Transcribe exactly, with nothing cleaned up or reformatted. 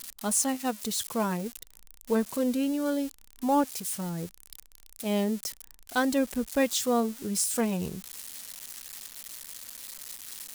as I have described, were continually mortified and under perpetual restraint.